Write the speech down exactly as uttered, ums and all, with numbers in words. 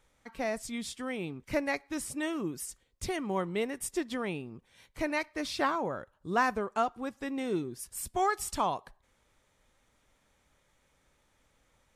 Podcasts you stream. Connect the snooze. ten more minutes to dream. Connect the shower. Lather up with the news. Sports talk.